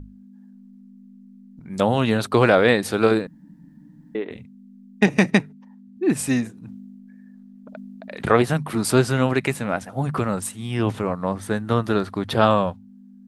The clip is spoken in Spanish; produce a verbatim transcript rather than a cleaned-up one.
No, yo no escojo la B, solo... eh, sí, Robinson Crusoe es un nombre que se me hace muy conocido, pero no sé en dónde lo he escuchado.